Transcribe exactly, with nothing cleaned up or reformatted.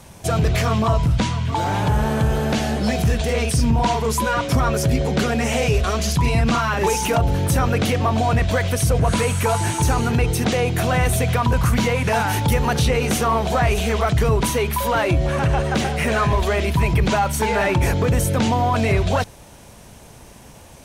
Time to come up, live the day, tomorrow's not promised. People gonna hate, I'm just being modest. Wake up, time to get my morning breakfast, so I bake up. Time to make today classic, I'm the creator. Get my J's on right, here I go, take flight. And I'm already thinking about tonight, but it's the morning, what?